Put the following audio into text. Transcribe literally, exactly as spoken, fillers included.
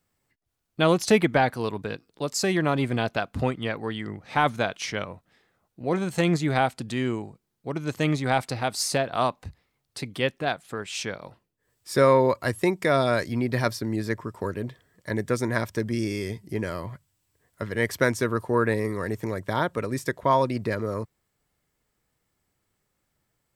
Now let's take it back a little bit. Let's say you're not even at that point yet where you have that show. What are the things you have to do? What are the things you have to have set up to get that first show? So I think uh, you need to have some music recorded, and it doesn't have to be, you know, of an expensive recording or anything like that, but at least a quality demo.